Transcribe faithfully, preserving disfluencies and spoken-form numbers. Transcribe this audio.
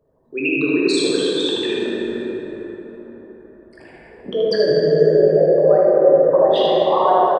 We need the resources to do them. Gateway is a way of avoiding the questioning part.